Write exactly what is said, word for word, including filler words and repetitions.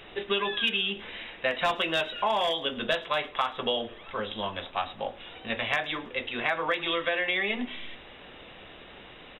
this little kitty that's helping us all live the best life possible for as long as possible. And if you have, your, if you have a regular veterinarian,